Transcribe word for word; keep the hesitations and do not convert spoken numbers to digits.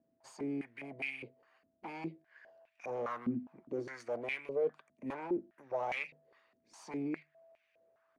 C B B E. Um, this is the name of it. N Y C